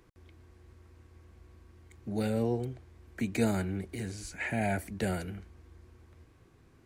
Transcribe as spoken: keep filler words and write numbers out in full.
Well begun is half done.